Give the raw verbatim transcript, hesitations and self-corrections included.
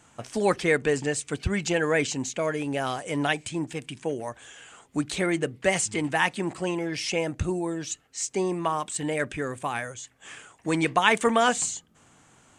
a floor care business for three generations starting uh, in nineteen fifty-four. We carry the best in vacuum cleaners, shampooers, steam mops, and air purifiers. When you buy from us,